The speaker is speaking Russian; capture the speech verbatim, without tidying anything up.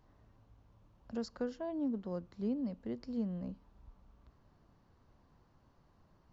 расскажи анекдот длинный предлинный